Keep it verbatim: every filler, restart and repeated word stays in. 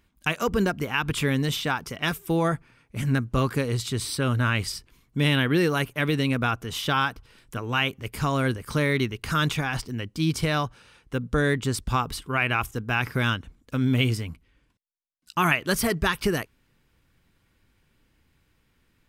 I opened up the aperture in this shot to f four, and the bokeh is just so nice. Man, I really like everything about this shot. The light, the color, the clarity, the contrast, and the detail. The bird just pops right off the background. Amazing. All right, let's head back to that